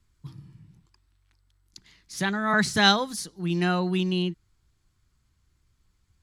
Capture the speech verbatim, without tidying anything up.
Center ourselves. We know we need